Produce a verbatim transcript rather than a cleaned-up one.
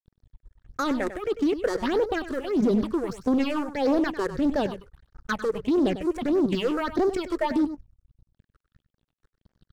ఆ నటుడికి ప్రధాన పాత్రలు ఎందుకు వస్తూనే ఉంటాయో నాకు అర్థం కాదు. అతడికి నటించడం ఏమాత్రం చేత కాదు.